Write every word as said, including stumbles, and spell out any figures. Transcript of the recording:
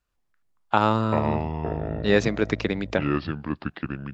Ah, ella siempre te quiere Ah, imitar. ella siempre te quiere imitar.